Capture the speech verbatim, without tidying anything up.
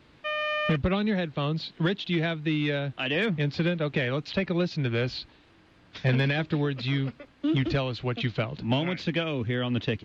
Here, put on your headphones. Rich, do you have the uh, I do. incident? Okay, let's take a listen to this, and then afterwards you you tell us what you felt. Moments ago here on the ticket.